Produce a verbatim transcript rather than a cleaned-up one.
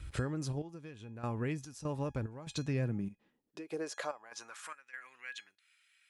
Furman's whole division now raised itself up and rushed at the enemy. Dick and his comrades in the front of their own regiment.